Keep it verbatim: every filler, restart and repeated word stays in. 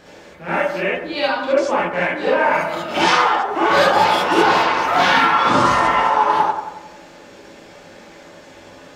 That's it? Yeah. Just like that, yeah.